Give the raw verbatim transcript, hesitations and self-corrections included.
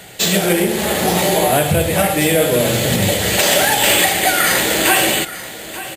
Midori. Ah, é pra derradeiro agora.